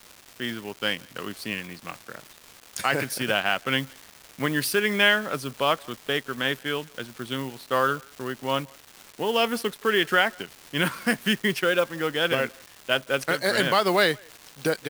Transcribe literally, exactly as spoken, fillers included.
feasible thing that we've seen in these mock drafts. I can see that happening. When you're sitting there as a Bucs with Baker Mayfield as a presumable starter for week one, Will Levis looks pretty attractive. You know, if you can trade up and go get him, right. that, that's good and, for and him. And by the way, De-